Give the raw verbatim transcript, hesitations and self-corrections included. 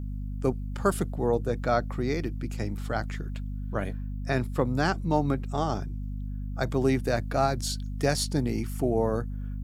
the perfect world that God created became fractured. Right. And from that moment on, I believe that God's destiny for